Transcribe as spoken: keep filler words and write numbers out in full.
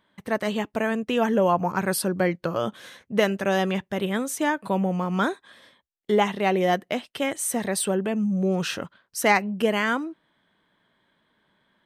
estrategias preventivas lo vamos a resolver todo. Dentro de mi experiencia como mamá, la realidad es que se resuelve mucho. O sea, gran